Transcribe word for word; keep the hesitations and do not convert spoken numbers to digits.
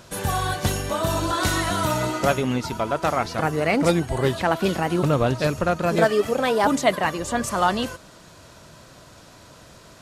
Ràdio Municipal de Terrassa. Ràdio Arenys. Ràdio Porreig. Calafell Ràdio. Ona Valls. El Prat Ràdio. Ràdio Cornellà. Punt set Ràdio Sant Celoni.